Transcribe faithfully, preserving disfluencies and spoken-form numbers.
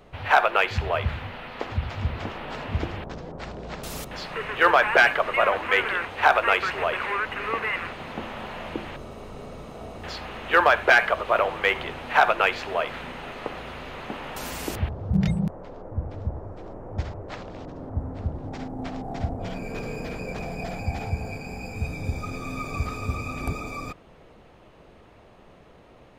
Have a nice life. You're my backup if I don't make it. Have a nice life. You're my backup if I don't make it. Have a nice life.